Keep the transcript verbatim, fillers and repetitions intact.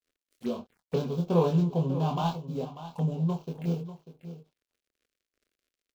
Pero entonces te lo venden como una magia, como un no sé qué.